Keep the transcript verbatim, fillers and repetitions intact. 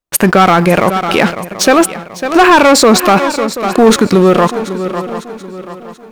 garagerockia. Sellaista vähän rososta kuusikymmentäluvun rock.